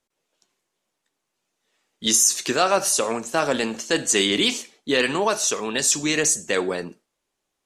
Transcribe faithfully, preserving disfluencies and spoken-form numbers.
Yessefk daɣ ad sɛun taɣlent tazzayrit yernu ad sɛun aswir asdawan.